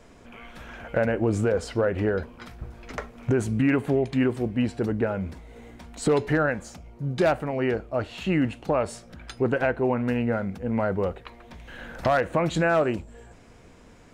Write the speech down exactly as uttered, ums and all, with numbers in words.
And it was this right here. This beautiful, beautiful beast of a gun. So appearance, definitely a, a huge plus with the Echo One minigun in my book. All right, functionality.